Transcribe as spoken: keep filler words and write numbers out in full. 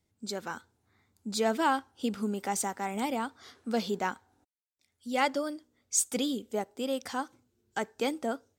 जवा. जवा ही भूमिका साकारणाऱ्या वहिदा या दोन स्त्री व्यक्तिरेखा अत्यंत